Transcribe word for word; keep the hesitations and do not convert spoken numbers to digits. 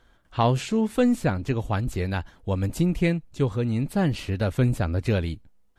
好书分享这个环节呢，我们今天就和您暂时的分享到这里。